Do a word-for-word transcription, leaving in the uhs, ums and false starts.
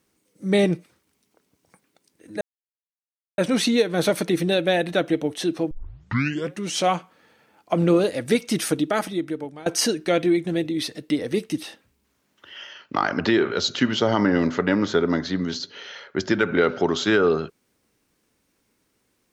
Men lad os nu sige, at man så får defineret, hvad er det, der bliver brugt tid på. Gør du så, om noget er vigtigt, fordi bare fordi det bliver brugt meget tid, gør det jo ikke nødvendigvis, at det er vigtigt. Nej, men det, altså typisk så har man jo en fornemmelse af det, man kan sige, hvis, hvis det, der bliver produceret